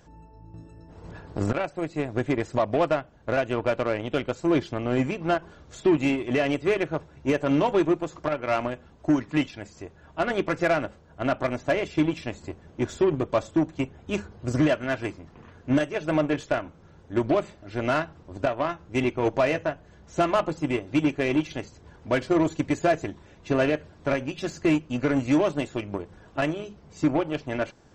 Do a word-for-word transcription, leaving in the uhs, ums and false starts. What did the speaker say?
Здравствуйте, в эфире «Свобода», радио, которое не только слышно, но и видно. В студии Леонид Велихов, и это новый выпуск программы «Культ личности». Она не про тиранов, она про настоящие личности, их судьбы, поступки, их взгляды на жизнь. Надежда Мандельштам, любовь, жена, вдова великого поэта, сама по себе великая личность, большой русский писатель, человек трагической и грандиозной судьбы. О ней сегодняшняя наша